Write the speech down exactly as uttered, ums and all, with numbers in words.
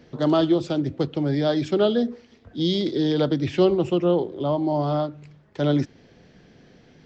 a mayo se han dispuesto medidas adicionales y eh, la petición nosotros la vamos a canalizar.